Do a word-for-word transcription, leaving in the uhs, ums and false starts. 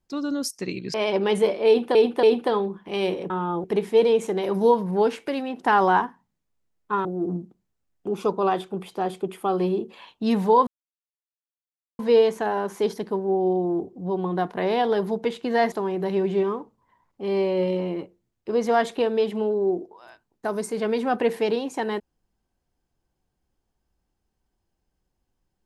tudo nos trilhos. É, mas é é então então então, é a preferência, né, eu vou vou experimentar lá, a o o chocolate com pistache que eu te falei, e vou ver essa cesta que eu vou vou mandar para ela, eu vou pesquisar estão aí da região, eh, mas eu acho que é mesmo talvez seja a mesma preferência, né.